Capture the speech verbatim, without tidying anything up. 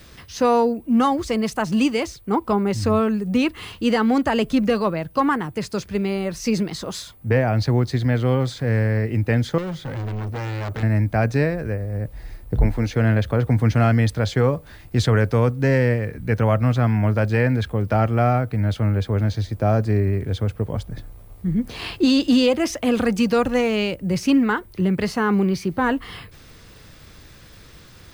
Sou nous en estas lides, no? Com es sol dir, i damunt a l'equip de govern. Com han anat estos primers sis mesos? Bé, han sigut sis mesos eh, intensos, eh, d'aprenentatge, de, de com funcionen les coses, com funciona l'administració i sobretot de, de trobar-nos amb molta gent, d'escoltar-la, quines són les seves necessitats i les seves propostes. Uh-huh. I, I eres el regidor de, de Sinma, l'empresa municipal.